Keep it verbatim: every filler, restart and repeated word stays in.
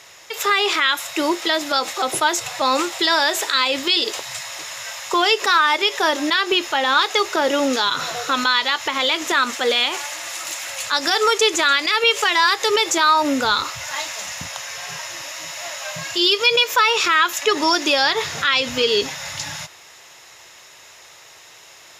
if I have to plus first form plus I will, कोई कार्य करना भी पड़ा तो करूँगा। हमारा पहला एग्जाम्पल है, अगर मुझे जाना भी पड़ा तो मैं जाऊँगा। Even if I have to go there, I will.